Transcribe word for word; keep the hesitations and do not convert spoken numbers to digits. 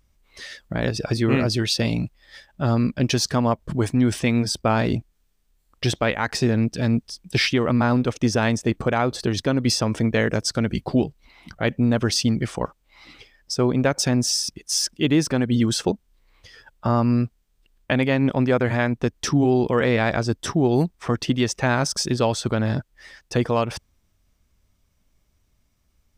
right? As, as you were, mm. as you were saying, um, and just come up with new things by just by accident, and the sheer amount of designs they put out, there's going to be something there that's going to be cool, right? Never seen before. So in that sense, it's it is going to be useful. Um, and again, on the other hand, the tool or A I as a tool for tedious tasks is also going to take a lot of